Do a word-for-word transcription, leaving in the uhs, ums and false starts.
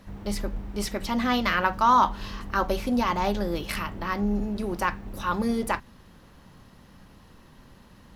description ให้นะแล้วก็เอาไปขึ้นยาได้เลยค่ะด้านอยู่จากขวามือจาก